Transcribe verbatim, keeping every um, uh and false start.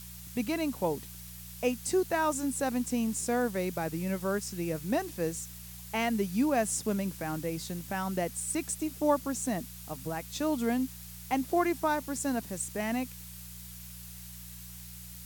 Beginning quote. A two thousand seventeen survey by the University of Memphis and the U S Swimming Foundation found that sixty-four percent of black children and forty-five percent of Hispanic